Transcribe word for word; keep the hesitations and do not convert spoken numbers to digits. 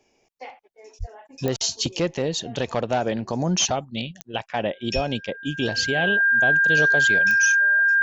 Les xiquetes recordaven com un somni la cara irònica i glacial d'altres ocasions.